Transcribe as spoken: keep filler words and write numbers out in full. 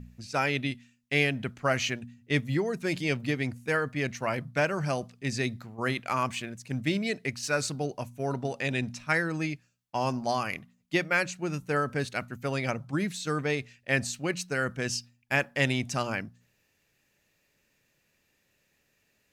anxiety and depression. If you're thinking of giving therapy a try, BetterHelp is a great option. It's convenient, accessible, affordable, and entirely online. Get matched with a therapist after filling out a brief survey and switch therapists at any time.